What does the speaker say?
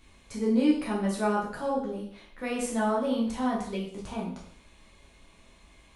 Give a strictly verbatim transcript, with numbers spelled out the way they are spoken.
To the newcomers rather coldly, Grace and Arline turned to leave the tent.